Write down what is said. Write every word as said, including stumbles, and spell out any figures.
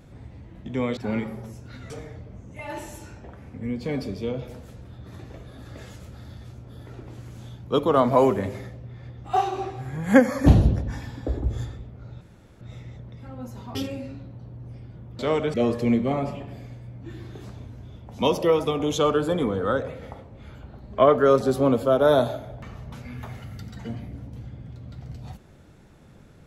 You doing twenty? Yes. In the trenches, yeah? Look what I'm holding. Oh. That was hard. Shoulders. Those twenty pounds. Most girls don't do shoulders anyway, right? All girls just want a fat ass.